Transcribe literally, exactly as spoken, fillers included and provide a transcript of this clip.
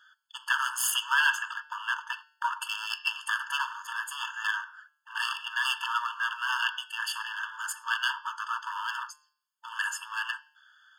pero encima hacen responderte porque el cartero de la tienda nadie, nadie te va a mandar nada y te va a llegar en una semana, ¿cuánto rato más o menos? Una semana.